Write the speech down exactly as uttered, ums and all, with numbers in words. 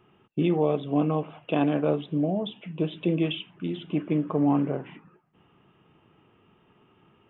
He was one of Canada's most distinguished peacekeeping commanders.